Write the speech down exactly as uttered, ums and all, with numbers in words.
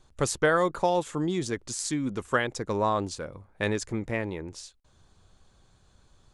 Prospero calls for music to soothe the frantic Alonso and his companions.